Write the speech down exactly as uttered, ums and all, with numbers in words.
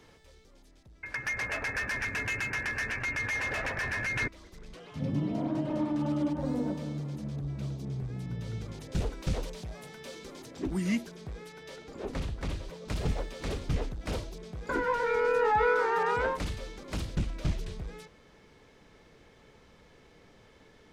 Weak.